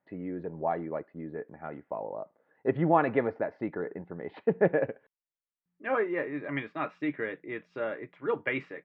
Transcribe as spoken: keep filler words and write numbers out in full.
to use and why you like to use it and how you follow up. If you want to give us that secret information. No, yeah, I mean, it's not secret. It's uh, it's real basic.